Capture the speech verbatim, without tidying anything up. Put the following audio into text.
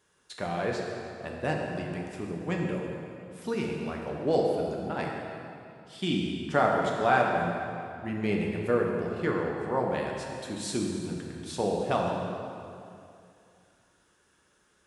skies, and then leaping through the window, fleeing like a wolf in the night. He, Travers Gladwin, remaining a veritable hero of romance to soothe and console Helen,